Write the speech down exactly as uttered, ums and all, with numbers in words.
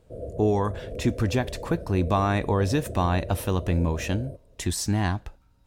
or to project quickly by or as if by a filliping motion, to snap,